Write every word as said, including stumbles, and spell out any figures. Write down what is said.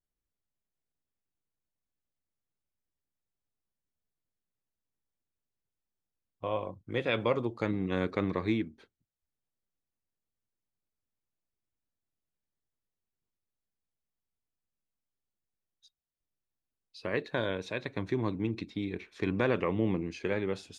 اه، متعب برضو كان كان رهيب. ساعتها ساعتها كان في مهاجمين كتير في البلد عموما، مش في الاهلي بس.